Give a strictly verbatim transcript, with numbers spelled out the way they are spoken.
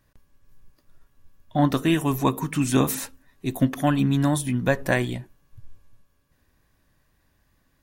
André revoit Koutouzov et comprend l'imminence d'une bataille.